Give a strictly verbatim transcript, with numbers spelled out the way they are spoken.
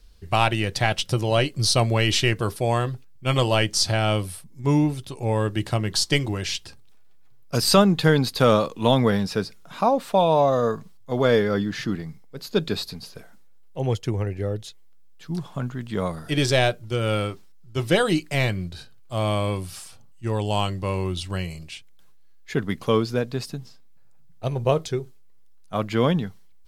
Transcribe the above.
body attached to the light in some way, shape, or form. None of the lights have moved or become extinguished. A son turns to Longwei and says, how far away are you shooting? What's the distance there? Almost two hundred yards. two hundred yards. It is at the the very end of your longbow's range. Should we close that distance? I'm about to. I'll join you.